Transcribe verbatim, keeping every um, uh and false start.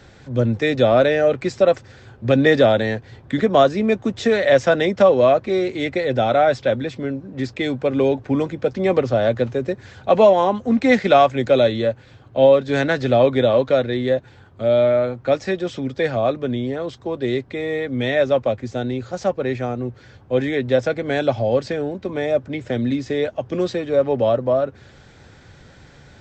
बनते जा रहे हैं और किस तरफ बनने जा रहे हैं। क्योंकि माजी में कुछ ऐसा नहीं था हुआ कि एक इदारा इस्टेब्लिशमेंट जिसके ऊपर लोग फूलों की पत्तियां बरसाया करते थे, अब आवाम उनके खिलाफ निकल आई है और जो है ना जलाओ गिराओ कर रही है। आ, कल से जो सूरत हाल बनी है उसको देख के मैं एज़ आ पाकिस्तानी खासा परेशान हूँ। और ये जैसा कि मैं लाहौर से हूँ तो मैं अपनी फैमिली से, अपनों से जो है वो बार बार